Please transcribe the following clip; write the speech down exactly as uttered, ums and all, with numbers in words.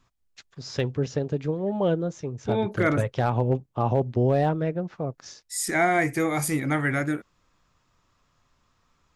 Tipo, cem por cento de um humano, assim, sabe? Pô, Tanto é cara. que a, ro a robô é a Megan Fox. se- Ah, então, assim, na verdade,